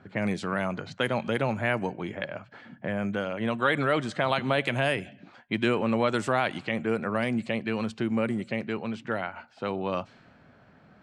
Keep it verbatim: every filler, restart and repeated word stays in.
the counties around us. They don't, they don't have what we have. And, uh, you know, grading roads is kind of like making hay. You do it when the weather's right. You can't do it in the rain. You can't do it when it's too muddy. You can't do it when it's dry. So, uh,